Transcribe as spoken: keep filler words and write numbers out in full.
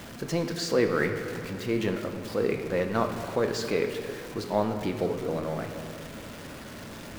The taint of slavery, the contagion of a plague they had not quite escaped, was on the people of Illinois.